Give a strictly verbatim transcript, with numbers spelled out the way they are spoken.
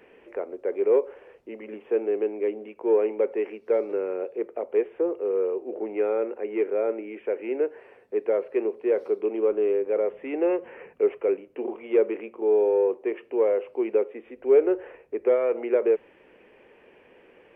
Eta gero, ibili zen hemen gaindiko hainbat erritan uh, apez, uh, Urruñan, Aierran, Irisarrin, eta azken urteak Donibane Garazin, Euskal Liturgia berriko tekstua asko idatzi zituen, eta mila behar